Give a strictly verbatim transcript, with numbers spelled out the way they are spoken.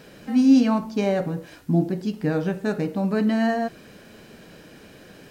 Vie entière, mon petit cœur, je ferai ton bonheur.